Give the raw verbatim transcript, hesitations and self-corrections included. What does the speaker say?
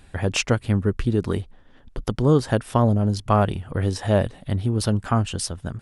had struck him repeatedly, but the blows had fallen on his body or his head, and he was unconscious of them.